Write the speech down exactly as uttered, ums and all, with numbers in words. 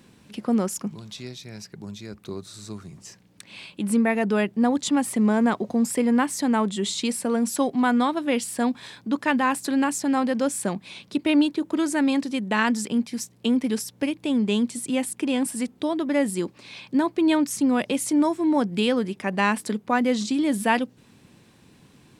aqui conosco. Bom dia, Jéssica. Bom dia a todos os ouvintes. E, desembargador, na última semana, o Conselho Nacional de Justiça lançou uma nova versão do Cadastro Nacional de Adoção, que permite o cruzamento de dados entre os, entre os pretendentes e as crianças de todo o Brasil. Na opinião do senhor, esse novo modelo de cadastro pode agilizar o